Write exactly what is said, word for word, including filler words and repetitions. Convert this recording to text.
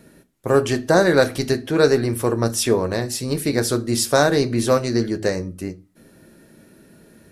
Progettare l'architettura dell'informazione significa soddisfare i bisogni degli utenti.